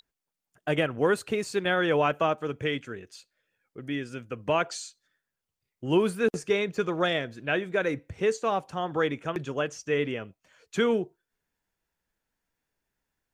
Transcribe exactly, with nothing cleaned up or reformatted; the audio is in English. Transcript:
again, worst case scenario I thought for the Patriots would be as if the Bucs lose this game to the Rams. Now you've got a pissed off Tom Brady coming to Gillette Stadium to